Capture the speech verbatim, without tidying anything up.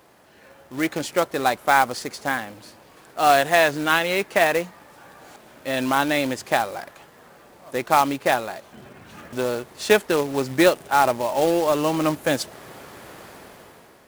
reconstructed like five or six times. Uh, it has ninety-eight Caddy, and my name is Cadillac. They call me Cadillac. The shifter was built out of an old aluminum fence.